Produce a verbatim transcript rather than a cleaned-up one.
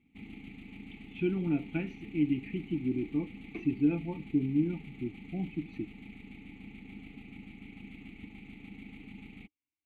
Selon la presse et des critiques de l'époque, ses œuvres connurent de francs succès.